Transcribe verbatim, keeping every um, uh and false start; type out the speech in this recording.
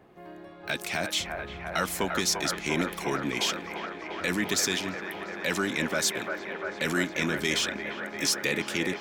At Catch, our focus is payment coordination. Every decision, every investment, every innovation is dedicated